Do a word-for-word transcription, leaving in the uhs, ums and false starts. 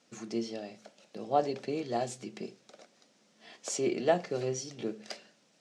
vous désirez. Le roi d'épée, l'as d'épée. C'est là que réside le,